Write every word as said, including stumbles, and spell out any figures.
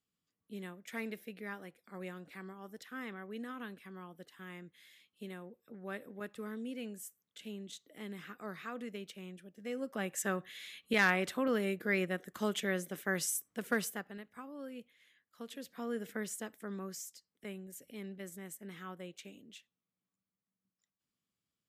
you know, trying to figure out, like, are we on camera all the time? Are we not on camera all the time? You know, what what do our meetings change, and how, or how do they change? What do they look like? So, yeah, I totally agree that the culture is the first the first step, and it probably culture is probably the first step for most things in business and how they change.